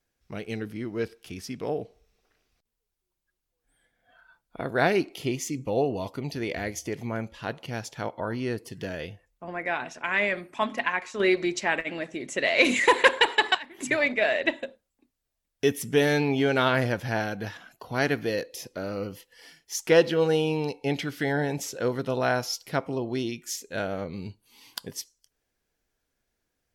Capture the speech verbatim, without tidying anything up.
my interview with Casey Bowl. All right, Casey Bowl, welcome to the Ag State of Mind podcast. How are you today? Oh my gosh, I am pumped to actually be chatting with you today. I'm doing good. It's been, you and I have had quite a bit of scheduling interference over the last couple of weeks. Um, it's